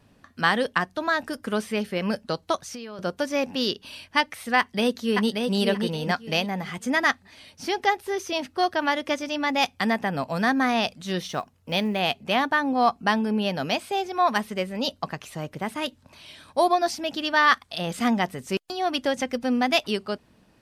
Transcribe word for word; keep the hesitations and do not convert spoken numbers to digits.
丸アットマーククロス エフエムドットシーオードットジェーピー、ファックスは ゼロきゅうに にーろくに の ゼロななはちなな。瞬間通信福岡丸かじりまで、あなたのお名前、住所、年齢、電話番号、番組へのメッセージも忘れずにお書き添えください。応募の締め切りは、えー、さんがつついたち金曜日到着分まで有効。